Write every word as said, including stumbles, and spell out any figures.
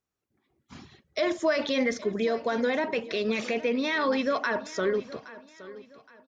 Él fue quien descubrió cuando era pequeña que tenía oído absoluto.